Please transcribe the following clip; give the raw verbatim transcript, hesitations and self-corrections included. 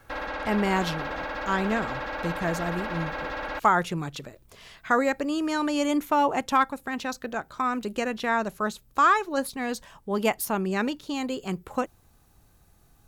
imaginable. I know, because I've eaten far too much of it. Hurry up and email me at info at talk with francesca dot com to get a jar. The first five listeners will get some yummy candy and put